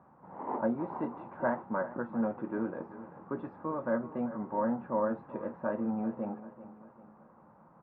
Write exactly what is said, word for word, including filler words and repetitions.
I use it to track my personal to-do list, which is full of everything from boring chores to exciting new things.